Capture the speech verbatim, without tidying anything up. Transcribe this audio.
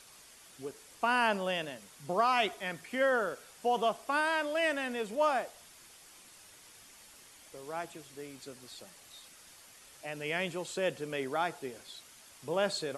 with fine linen, bright and pure. For the fine linen is what? The righteous deeds of the saints. And the angel said to me, write this, blessed